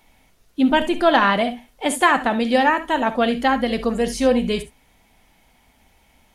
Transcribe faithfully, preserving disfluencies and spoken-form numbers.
In particolare, è stata migliorata la qualità delle conversioni dei